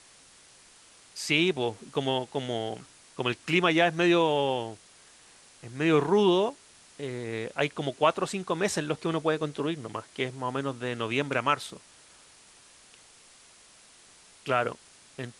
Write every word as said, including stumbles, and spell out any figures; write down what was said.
Sí, pues, como, como, como el clima ya es medio, es medio rudo, eh, hay como cuatro o cinco meses en los que uno puede construir nomás, que es más o menos de noviembre a marzo. Claro.